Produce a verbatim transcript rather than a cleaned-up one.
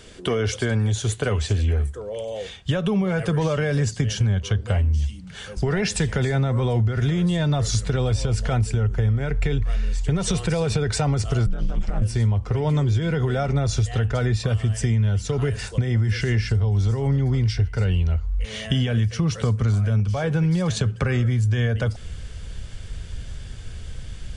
Тое, што ён не сустрэўся з ёй. Я думаю, гэта было рэалістычнае чаканне. Урэшце, калі яна была ў Берліне, яна сустрэлася з канцлеркай Меркель, яна сустрэлася таксама з прэзідэнтам Францыі Макронам, з ёй рэгулярна сустракаліся афіцыйныя асобы найвышэйшага ўзроўню ў іншых краінах. І я лічу, што прэзідэнт Байден меўся праявіць да гэтак